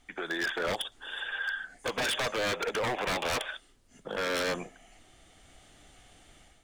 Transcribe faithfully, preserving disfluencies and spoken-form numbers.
in de eerste helft. Waarbij Sparta de overhand had. Uh,